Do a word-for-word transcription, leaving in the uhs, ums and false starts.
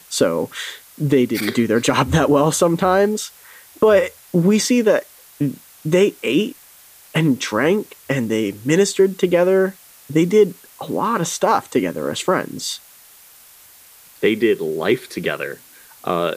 so they didn't do their job that well sometimes. But we see that they ate and drank and they ministered together. They did a lot of stuff together as friends. They did life together. Uh,